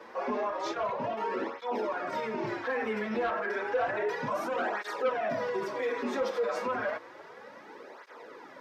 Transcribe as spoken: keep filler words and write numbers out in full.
Помолчал, помню, кто один. Они меня приготовили, познали, что я. И теперь все, что я знаю.